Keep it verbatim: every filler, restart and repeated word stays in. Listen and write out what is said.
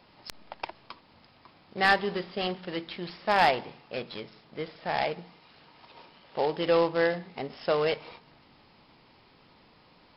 Now do the same for the two side edges. This side, fold it over and sew it.